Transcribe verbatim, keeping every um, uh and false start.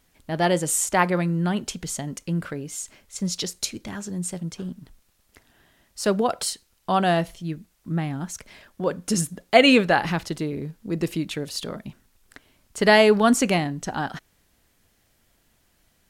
Now that is a staggering ninety percent increase since just two thousand seventeen. So what on earth, you may ask, what does any of that have to do with the future of story? Today, once again, to uh,